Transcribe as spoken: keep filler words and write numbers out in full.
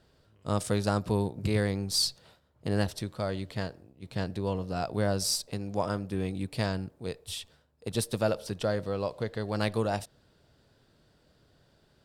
Uh, for example, gearings in an F two car, you can't you can't do all of that. Whereas in what I'm doing, you can, which it just develops the driver a lot quicker. When I go to F